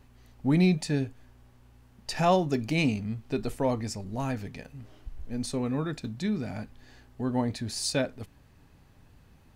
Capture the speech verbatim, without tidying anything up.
We need to tell the game that the frog is alive again. And so in order to do that, we're going to set the